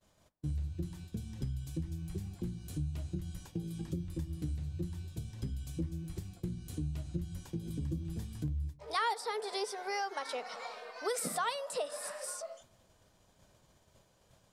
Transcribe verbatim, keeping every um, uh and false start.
Now it's time to do some real magic with scientists.